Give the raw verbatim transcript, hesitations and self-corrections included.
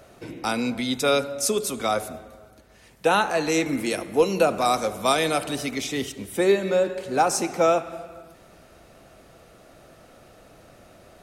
Anbieter zuzugreifen. Da erleben wir wunderbare weihnachtliche Geschichten, Filme, Klassiker,